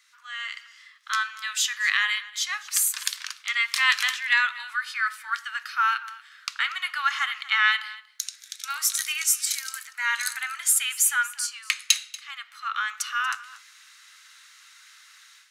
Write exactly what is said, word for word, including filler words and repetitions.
chocolate, um, no sugar added chips, and I've got measured out over here a fourth of a cup. I'm going to go ahead and add most of these to the batter, but I'm going to save some to kind of put on top.